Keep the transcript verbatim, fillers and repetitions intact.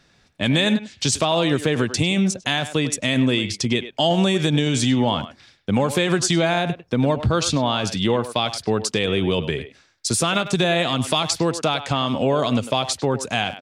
And then just follow your favorite teams, athletes, and leagues to get only the news you want. The more favorites you add, the more personalized your Fox Sports Daily will be. So sign up today on fox sports dot com or on the Fox Sports app